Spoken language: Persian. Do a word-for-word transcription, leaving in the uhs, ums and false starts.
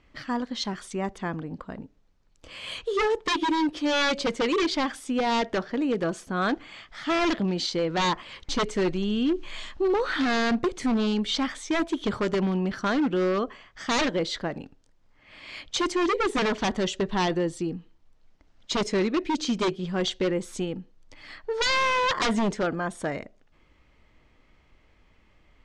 خلق شخصیت تمرین کنیم. یاد بگیریم که چطوری شخصیت داخل یه داستان خلق میشه و چطوری ما هم بتونیم شخصیتی که خودمون میخوایم رو خلقش کنیم. چطوری به ظرافتاش بپردازیم، چطوری به پیچیدگی‌هاش برسیم و از اینطور مسائل.